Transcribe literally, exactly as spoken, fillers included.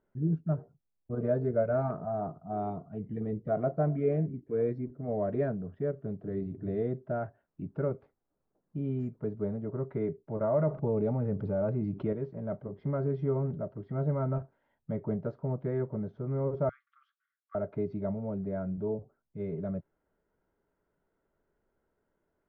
Me gusta, podría llegar a, a- a- a implementarla también y puedes ir como variando, ¿cierto? Entre bicicleta y trote. Y pues bueno, yo creo que por ahora podríamos empezar así. Si quieres, en la próxima sesión, la próxima semana, me cuentas cómo te ha ido con estos nuevos hábitos para que sigamos moldeando eh, la